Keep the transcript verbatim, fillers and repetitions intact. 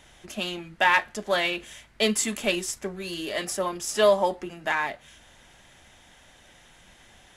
came back to play into case three, and so I'm still hoping that